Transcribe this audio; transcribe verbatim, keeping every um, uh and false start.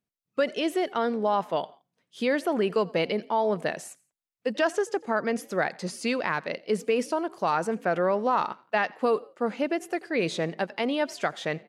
But is it unlawful? Here's the legal bit in all of this. The Justice Department's threat to sue Abbott is based on a clause in federal law that, quote, prohibits the creation of any obstruction